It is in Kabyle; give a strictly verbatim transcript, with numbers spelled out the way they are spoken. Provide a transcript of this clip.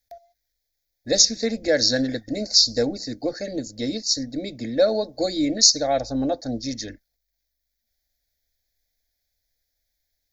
D asuter igerrzen n lebni n tesdawit deg wakal n Bgayet seld mi yella wagay-ines ɣer temnaḍt n Ǧiǧel.